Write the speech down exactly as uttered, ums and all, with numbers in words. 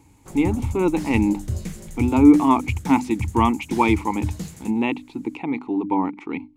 Near the further end, a low arched passage branched away from it and led to the chemical laboratory.